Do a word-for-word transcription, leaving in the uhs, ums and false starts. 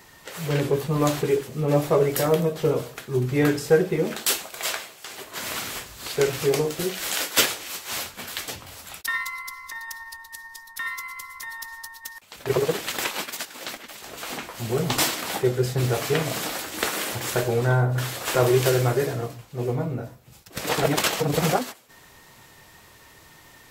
Bueno, pues no lo ha, no lo ha fabricado nuestro luthier Sergio, Sergio López. Bueno, qué presentación. Hasta con una tablita de madera no, no lo manda.